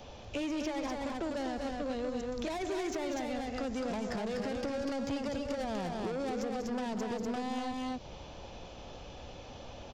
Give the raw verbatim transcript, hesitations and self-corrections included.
એ જ વિચાર ખોટું ગયા ખોટું ગયું ક્યાંય સુધી ચાલી લાગે આખો દિવસ ખરેખર તો નથી કરતા એવું આ જગતમાં જગતમાં